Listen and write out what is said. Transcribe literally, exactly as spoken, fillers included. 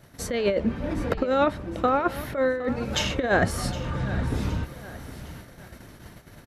Say it. Puff, puff or chest?